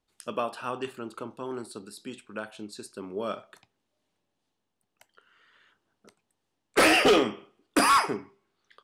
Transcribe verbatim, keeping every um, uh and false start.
about how different components of the speech production system work.